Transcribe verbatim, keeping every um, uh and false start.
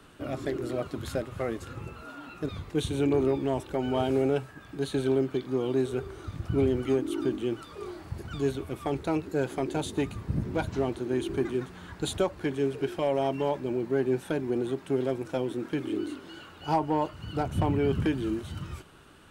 I think there's a lot to be said for it. This is another Up North Combine winner. This is Olympic gold. This is a William Gates pigeon. There's a fanta uh, fantastic background to these pigeons. The stock pigeons, before I bought them, were breeding fed winners up to eleven thousand pigeons. I bought that family of pigeons